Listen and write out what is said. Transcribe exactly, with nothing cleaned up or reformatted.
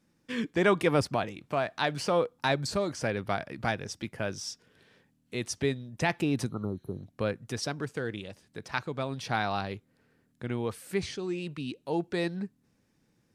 They don't give us money, but I'm so I'm so excited by by this because it's been decades in the making. But December thirtieth, the Taco Bell in Chi-Lai going to officially be open